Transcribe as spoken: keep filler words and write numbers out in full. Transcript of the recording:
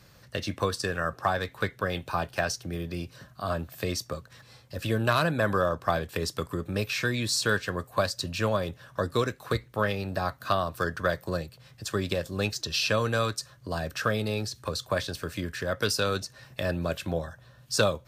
that you posted in our private QuickBrain podcast community on Facebook. If you're not a member of our private Facebook group, make sure you search and request to join or go to quick brain dot com for a direct link. It's where you get links to show notes, live trainings, post questions for future episodes, and much more. So